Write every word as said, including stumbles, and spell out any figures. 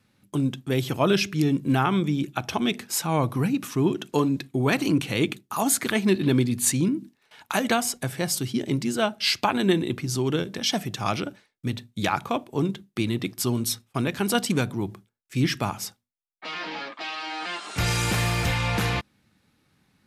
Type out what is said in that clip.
Und welche Rolle spielen Namen wie Atomic Sour Grapefruit und Wedding Cake ausgerechnet in der Medizin? All das erfährst du hier in dieser spannenden Episode der Chefetage mit Jakob und Benedikt Sohns von der Cansativa Group. Viel Spaß!